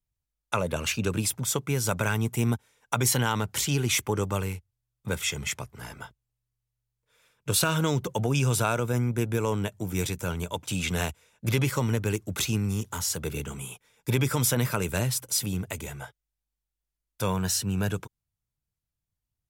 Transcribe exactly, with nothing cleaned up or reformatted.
Ale další dobrý způsob je zabránit jim, aby se nám příliš podobali ve všem špatném. Dosáhnout obojího zároveň by bylo neuvěřitelně obtížné, kdybychom nebyli upřímní a sebevědomí, kdybychom se nechali vést svým egem. To nesmíme dopustit.